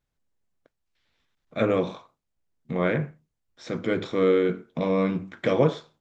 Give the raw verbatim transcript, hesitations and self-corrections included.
Alors, ouais, ça peut être euh, un- une carrosse.